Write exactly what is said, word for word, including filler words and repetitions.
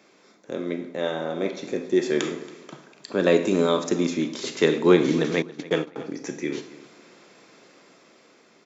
and make uh, make chicken taste already. Well, I think after this we shall go and eat the Mcdonald's, Mister Thiru.